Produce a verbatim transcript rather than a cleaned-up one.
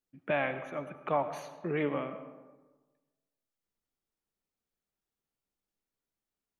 banks of the Caux River.